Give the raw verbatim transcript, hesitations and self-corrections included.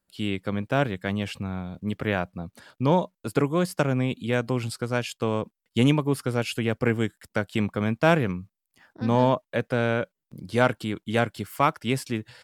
такие комментарии, конечно, неприятно. Но, с другой стороны, я должен сказать, что я не могу сказать, что я привык к таким комментариям, Мгм. но это яркий, яркий факт. Если